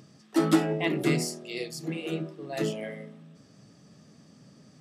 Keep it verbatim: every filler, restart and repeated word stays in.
and this gives me pleasure.